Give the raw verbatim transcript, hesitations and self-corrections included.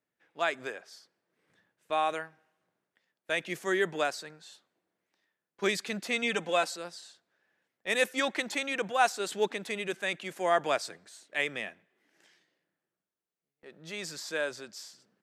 like this. Father, thank you for your blessings. Please continue to bless us. And if you'll continue to bless us, we'll continue to thank you for our blessings. Amen. Jesus says it's